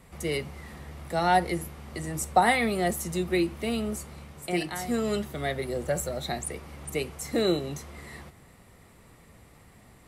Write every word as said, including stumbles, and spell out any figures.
did. God is, is inspiring us to do great things. Stay and tuned I, for my videos. That's what I was trying to say. Stay tuned.